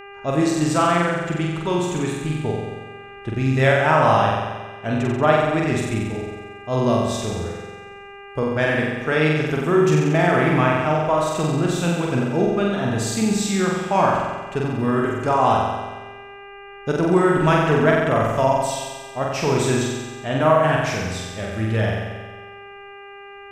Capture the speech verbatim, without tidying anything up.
of his desire to be close to his people, to be their ally, and to write with his people a love story. Pope Benedict prayed that the Virgin Mary might help us to listen with an open and a sincere heart to the Word of God, that the Word might direct our thoughts, our choices, and our actions every day.